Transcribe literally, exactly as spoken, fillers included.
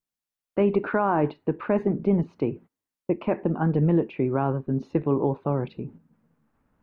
They decried the present dynasty that kept them under military rather than civil authority.